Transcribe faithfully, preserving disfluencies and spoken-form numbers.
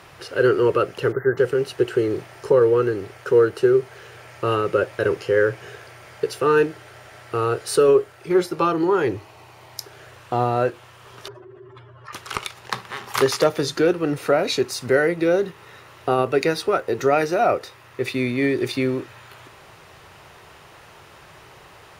I don't know about the temperature difference between core one and core two, uh, but I don't care. It's fine. Uh, so here's the bottom line. Uh, this stuff is good when fresh. It's very good, uh, but guess what? It dries out if you use if you